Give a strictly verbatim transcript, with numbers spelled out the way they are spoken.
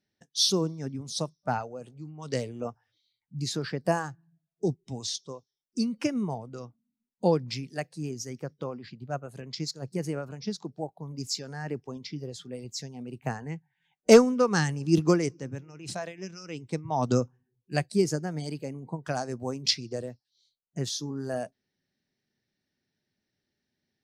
sogno di un soft power, di un modello di società opposto. In che modo oggi la Chiesa, i cattolici di Papa Francesco, la Chiesa di Papa Francesco può condizionare, può incidere sulle elezioni americane? E un domani, virgolette, per non rifare l'errore, in che modo la Chiesa d'America in un conclave può incidere eh, sul